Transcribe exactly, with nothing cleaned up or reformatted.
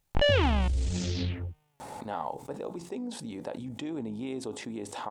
Now, but there'll be things for you that you do in a year's or two years' time